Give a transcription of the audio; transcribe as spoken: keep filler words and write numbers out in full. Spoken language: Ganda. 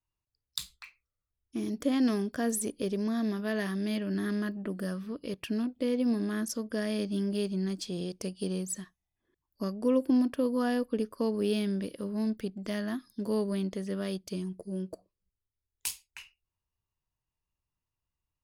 Ente eno nkazi erimu amabala ameeru n'amaddugavu etunudde eri mu maaso gaayo eringa erina kye yeetegereza. Waggulu ku mutwe gwayo kuliko obuyembe obumpi ddala ng'obw'ente ze bayita enkunku.